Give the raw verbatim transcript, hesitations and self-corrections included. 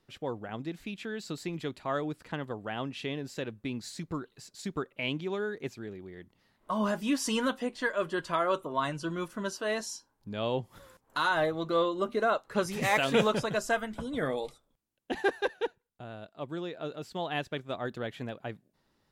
more rounded features. So seeing Jotaro with kind of a round chin instead of being super super angular, it's really weird. Oh, have you seen the picture of Jotaro with the lines removed from his face? No. I will go look it up, because he actually Sounds... looks like a seventeen-year-old. uh, a really a, a small aspect of the art direction that I